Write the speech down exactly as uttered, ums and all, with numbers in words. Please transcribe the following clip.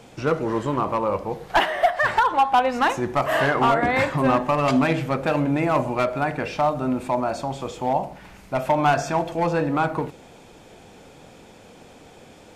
Jeff, aujourd'hui, on n'en parlera pas. On va en parler demain? C'est parfait, oui. Right. On en parlera demain. Je vais terminer en vous rappelant que Charles donne une formation ce soir. La formation « Trois aliments coupe